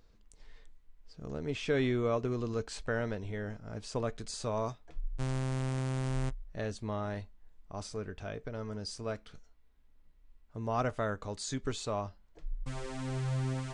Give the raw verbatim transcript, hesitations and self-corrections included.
So let me show you, I'll do a little experiment here. I've selected saw as my oscillator type, and I'm going to select a modifier called super saw.